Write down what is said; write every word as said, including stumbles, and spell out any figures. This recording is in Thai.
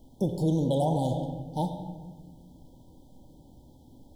อีกคืนหนึ่งไปแล้วไงฮะ